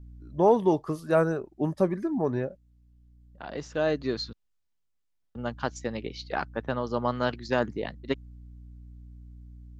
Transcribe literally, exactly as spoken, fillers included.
Ne oldu o kız? Yani unutabildin mi onu ya? Ya ısrar ediyorsun. Bundan kaç sene geçti. Hakikaten o zamanlar güzeldi yani. Bir de